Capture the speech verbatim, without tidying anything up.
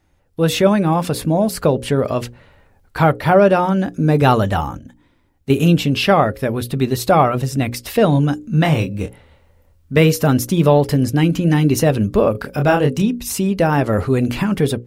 was showing off a small sculpture of Carcharodon megalodon, the ancient shark that was to be the star of his next film, Meg, based on Steve Alten's nineteen ninety-seven book about a deep-sea diver who encounters a